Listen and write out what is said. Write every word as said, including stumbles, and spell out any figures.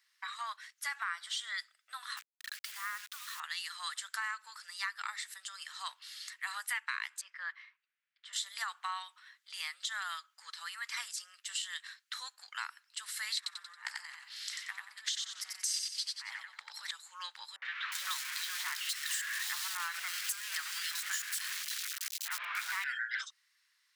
然后再把就是弄好，给它炖好了以后，就高压锅可能压个二十分钟以后，然后再把这个就是料包连着骨头，因为它已经就是脱骨了，就非常的软烂。然后这个时候再切一些白萝卜或者胡萝卜或者土豆丢下去，然后呢再丢一点红油粉，然后加点热。